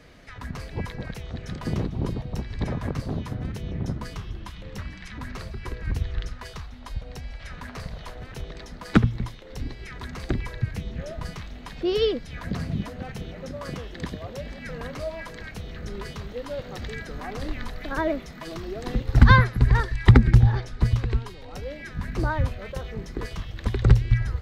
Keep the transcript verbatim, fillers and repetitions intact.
Sí. Vale. Ah, ah, ah. Vale.